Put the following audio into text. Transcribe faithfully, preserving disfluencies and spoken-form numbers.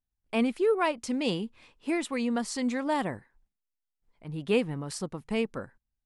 And if you write to me, here's where you must send your letter." And he gave him a slip of paper.